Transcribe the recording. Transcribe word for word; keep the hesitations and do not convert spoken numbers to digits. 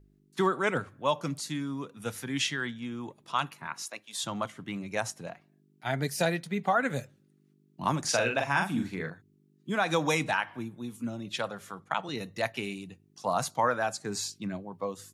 Stuart Ritter, welcome to the Fiduciary U podcast. Thank you so much for being a guest today. I'm excited to be part of it. Well, I'm excited to have you here. You and I go way back. We, we've known each other for probably a decade plus. Part of that's because, you know, we're both